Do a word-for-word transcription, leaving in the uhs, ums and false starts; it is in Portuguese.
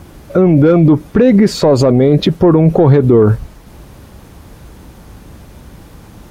andando preguiçosamente por um corredor.